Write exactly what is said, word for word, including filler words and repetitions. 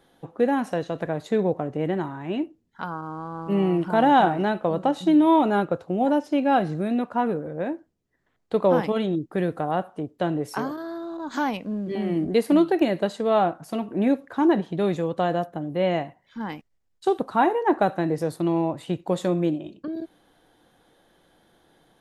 ロックダウン最初だったから中国から出れない。うああ、ん、から、はいはい。なんかうんうん。私のなんか友達が自分の家具とかをはい。取りに来るからって言ったんですよ。ああ、はい。うんうん。うん。で、そうん。の時に私は、その入、かなりひどい状態だったので、はい。ちょっと帰れなかったんですよ、その引っ越しを見に。うん